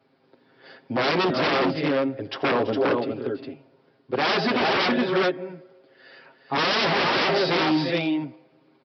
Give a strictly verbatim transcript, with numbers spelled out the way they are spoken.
nine and ten, and twelve and thirteen. But as it is written, I have seen